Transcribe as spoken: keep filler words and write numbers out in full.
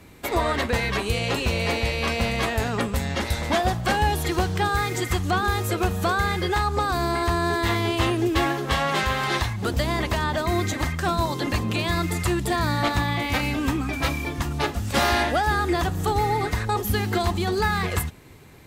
Morning, baby, yeah, yeah. Well, at first you were kind, just divine, so refined in our mind. But then I got old, you were cold, and began to do time. Well, I'm not a fool, I'm sick of your lies.